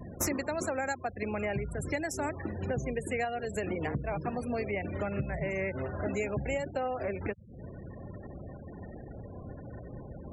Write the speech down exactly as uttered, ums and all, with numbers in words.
Los invitamos a hablar a patrimonialistas. ¿Quiénes son? Los investigadores del I N A H. Trabajamos muy bien con, eh, con Diego Prieto, el que